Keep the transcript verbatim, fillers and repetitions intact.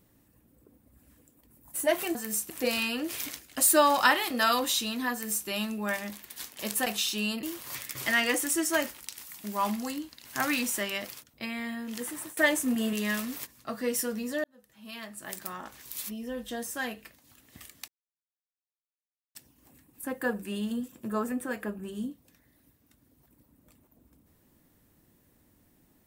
Second is this thing. So I didn't know Shein has this thing where it's like Shein, and I guess this is like Romwe, however you say it. And this is a size medium. Okay, so these are the pants I got. These are just like, it's like a V. It goes into like a V.